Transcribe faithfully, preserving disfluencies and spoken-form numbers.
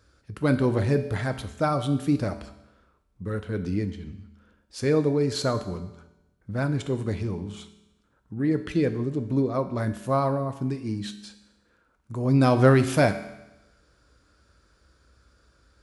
It went overhead perhaps a thousand feet up. Bert heard the engine, sailed away southward, vanished over the hills, reappeared a little blue outline far off in the east, going now very fat.